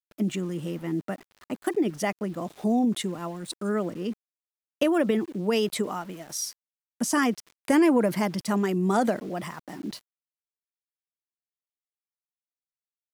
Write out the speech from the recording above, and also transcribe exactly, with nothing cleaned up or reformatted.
in Julie Haven, but I couldn't exactly go home two hours early. It would have been way too obvious. Besides, then I would have had to tell my mother what happened.